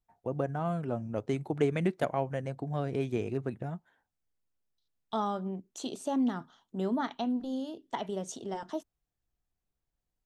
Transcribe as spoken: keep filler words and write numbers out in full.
Ở bên đó lần đầu tiên cũng đi mấy nước châu Âu nên em cũng hơi e dè cái việc đó. Ờ, chị xem nào, nếu mà em đi ý, tại vì là chị là khách